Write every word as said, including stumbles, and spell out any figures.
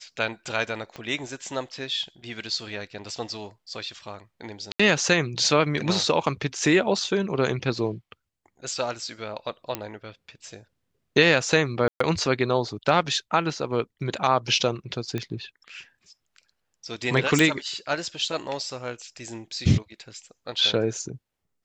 Dein, drei deiner Kollegen sitzen am Tisch. Wie würdest du reagieren? Das waren so solche Fragen in dem Sinne. Ja, ja, same. Das war, mir- musstest Genau. du auch am P C ausfüllen oder in Person? Das war alles über on- online über P C. Ja, ja, same. Bei, bei uns war genauso. Da habe ich alles aber mit A bestanden tatsächlich. So, den Mein Rest habe Kollege, ich alles bestanden, außer halt diesen Psychologietest anscheinend. scheiße.